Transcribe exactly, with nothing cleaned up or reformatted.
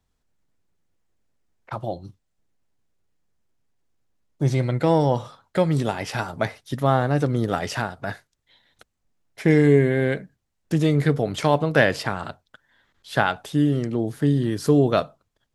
ครับผมจริงๆมันก็ก็มีหลายฉากไปคิดว่าน่าจะมีหลายฉากนะคือจริงๆคือผมชอบตั้งแต่ฉากฉากที่ลูฟี่สู้กับ